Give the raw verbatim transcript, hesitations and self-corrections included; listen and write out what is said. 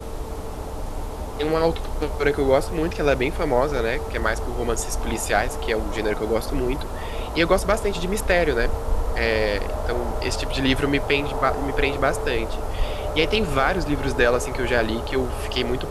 Tem uma autora que eu gosto muito, que ela é bem famosa, né? Que é mais por romances policiais, que é um gênero que eu gosto muito. E eu gosto bastante de mistério, né? É, então, esse tipo de livro me prende, me prende bastante. E aí tem vários livros dela, assim, que eu já li, que eu fiquei muito